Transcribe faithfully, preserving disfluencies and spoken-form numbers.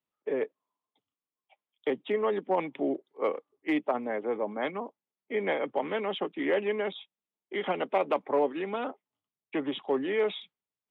Ε, εκείνο λοιπόν που ε, ήταν δεδομένο είναι επομένως ότι οι Έλληνες είχαν πάντα πρόβλημα και δυσκολίες